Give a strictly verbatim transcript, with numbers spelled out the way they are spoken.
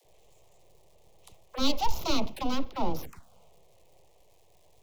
Найди сайт Кинопоиск.